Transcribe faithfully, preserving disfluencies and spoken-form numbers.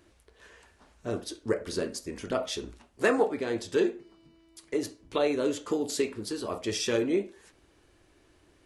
uh, represents the introduction. Then what we're going to do is play those chord sequences I've just shown you.